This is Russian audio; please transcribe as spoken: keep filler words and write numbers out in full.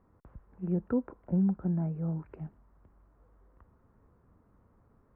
ютуб умка на елке